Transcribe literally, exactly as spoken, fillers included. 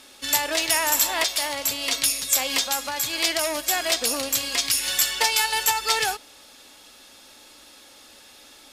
রইরা হাতালি চাই বাবাজির রওজার ধুলি দয়াল নগর